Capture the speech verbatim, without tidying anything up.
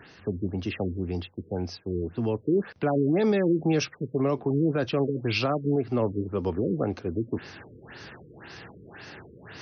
sto dziewięćdziesiąt dziewięć tysięcy złotych. Planujemy również w przyszłym roku nie zaciągać żadnych nowych zobowiązań, kredytów.